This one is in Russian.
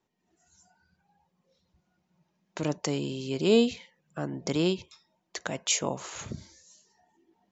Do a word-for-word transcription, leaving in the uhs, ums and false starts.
Протоиерей Андрей Ткачев.